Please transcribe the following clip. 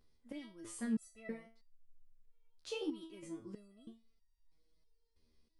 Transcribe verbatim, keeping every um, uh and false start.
Then with some spirit, Jamie isn't loony.